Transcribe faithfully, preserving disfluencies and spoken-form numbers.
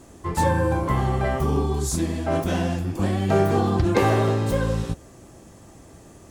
Oh, Cinnamon, where you gonna run to?